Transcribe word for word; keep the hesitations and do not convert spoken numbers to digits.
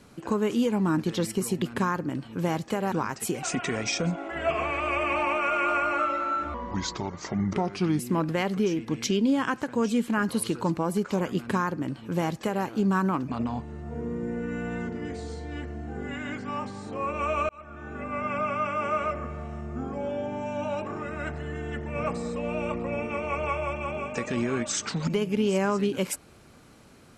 i romantičarske situacije Carmen, Wertera, situacije. Počeli smo od Verdija i Puccinija, a takođe i francuskih kompozitora i Carmen, Wertera i Manon. De Grieovi